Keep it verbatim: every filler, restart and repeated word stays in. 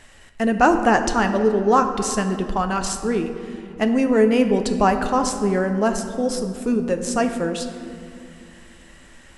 And about that time a little luck descended upon us three, and we were enabled to buy costlier and less wholesome food than ciphers.